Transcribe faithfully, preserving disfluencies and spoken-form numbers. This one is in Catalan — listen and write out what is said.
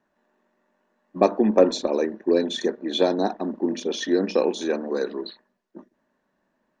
Va compensar la influència pisana amb concessions als genuesos.